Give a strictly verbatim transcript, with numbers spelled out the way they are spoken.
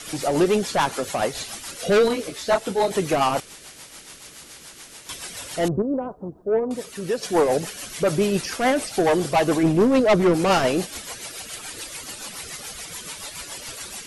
is a living sacrifice, holy, acceptable unto God. And be not conformed to this world, but be transformed by the renewing of your mind,